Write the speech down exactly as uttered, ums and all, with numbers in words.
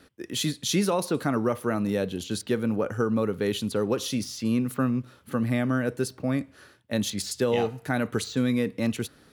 she's she's also kind of rough around the edges, just given what her motivations are, what she's seen from from Hammer at this point, and she's still yeah. kind of pursuing it. Interest.